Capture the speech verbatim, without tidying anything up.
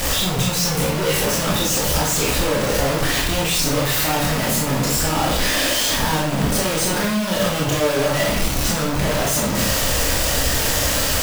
Trying to do something with. It's not just a plastic toy that they'll be interested in for five minutes and then discard. Um, so yeah, so going on a dory on it, um,